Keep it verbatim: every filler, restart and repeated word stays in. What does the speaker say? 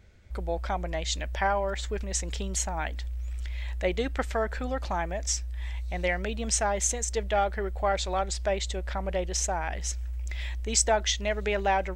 combination of power, swiftness, and keen sight. They do prefer cooler climates, and they are medium-sized, sensitive dog who requires a lot of space to accommodate his size. These dogs should never be allowed to